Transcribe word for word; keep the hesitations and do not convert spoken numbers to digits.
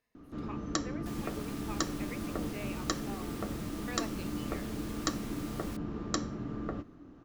talk. There was a point where we talked every single day on the phone for like a year.